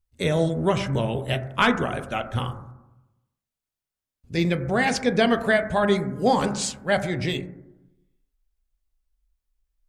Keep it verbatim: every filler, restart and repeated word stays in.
Al Rushmo at i drive dot com. The Nebraska Democrat Party wants refugee.